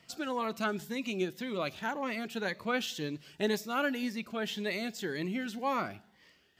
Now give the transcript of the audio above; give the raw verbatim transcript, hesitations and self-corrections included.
I spent a lot of time thinking it through, like, how do I answer that question? And it's not an easy question to answer, and here's why.